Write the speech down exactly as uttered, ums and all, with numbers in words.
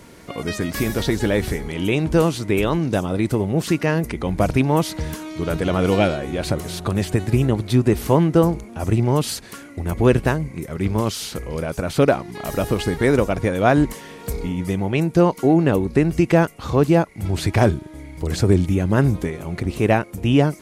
Desde el ciento seis de la F M, Lentos de Onda Madrid, todo música que compartimos durante la madrugada. Y ya sabes, con este Dream of You de fondo abrimos una puerta y abrimos hora tras hora. Abrazos de Pedro García de Val y de momento una auténtica joya musical. Por eso del diamante, aunque dijera día